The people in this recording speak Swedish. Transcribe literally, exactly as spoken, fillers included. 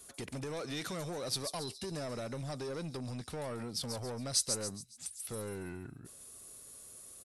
Men det, var, det kommer jag ihåg, alltså alltid när jag var där, de hade, jag vet inte om hon är kvar som var hovmästare för